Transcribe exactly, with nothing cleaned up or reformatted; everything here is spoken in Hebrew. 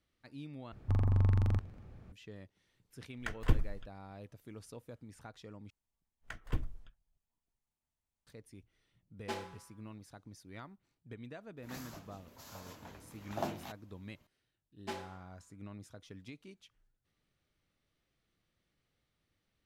האם הוא שצריכים לראות רגע את, ה, את הפילוסופיית משחק שלו חצי ב- בסגנון משחק מסוים. במידה ובאמת מדובר על, על סגנון משחק דומה לסגנון משחק של ג'יקיץ',